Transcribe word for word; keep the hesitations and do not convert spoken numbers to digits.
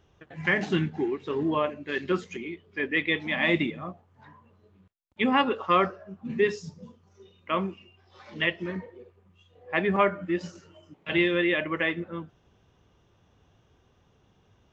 friends in courts or who are in the industry, they, they gave me an idea. You have heard this term netman? Have you heard this very very advertisement?